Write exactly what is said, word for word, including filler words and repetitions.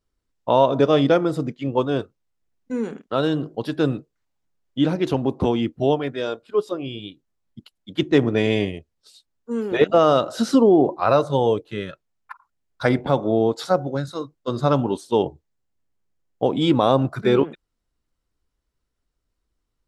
아, 내가 일하면서 느낀 거는 응, 나는 어쨌든 일하기 전부터 이 보험에 대한 필요성이 있, 있기 때문에 응, 내가 스스로 알아서 이렇게 가입하고 찾아보고 했었던 사람으로서 어, 이 마음 그대로 응.